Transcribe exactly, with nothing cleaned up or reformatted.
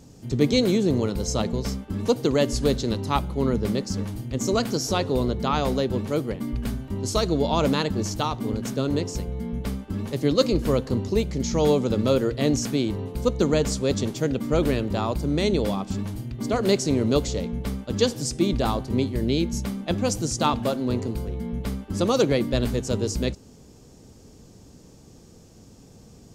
To begin using one of the cycles, flip the red switch in the top corner of the mixer and select a cycle on the dial labeled program. The cycle will automatically stop when it's done mixing. If you're looking for a complete control over the motor and speed, flip the red switch and turn the program dial to manual option. Start mixing your milkshake, adjust the speed dial to meet your needs, and press the stop button when complete. Some other great benefits of this mix